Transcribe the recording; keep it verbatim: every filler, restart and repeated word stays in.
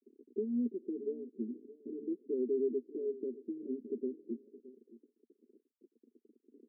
Only to get walking, and in this way they were destroyed as soon as the breakfast.